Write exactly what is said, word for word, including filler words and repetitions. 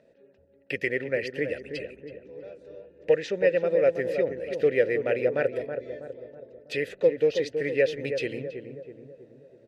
que tener una estrella Michelin. Por eso me ha llamado la atención la historia de María Marta, chef con dos estrellas Michelin,